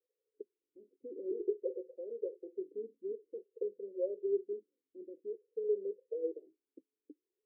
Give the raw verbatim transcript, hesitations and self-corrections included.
Aktuell ist er bekannt der Fakultät Wirtschafts- und Ingenieurwesen an der Hochschule Mittweida.